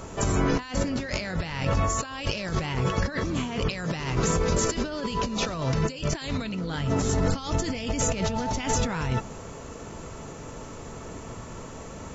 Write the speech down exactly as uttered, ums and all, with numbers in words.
passenger airbag, side airbag, curtain head airbags, stability control, daytime running lights. Call today to schedule a test drive.